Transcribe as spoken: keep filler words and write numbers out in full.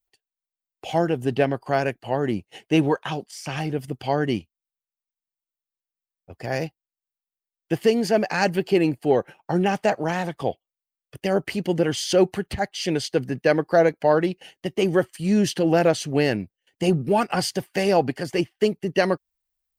part of the Democratic Party. They were outside of the party. Okay? The things I'm advocating for are not that radical, but there are people that are so protectionist of the Democratic Party that they refuse to let us win. They want us to fail because they think the Democrats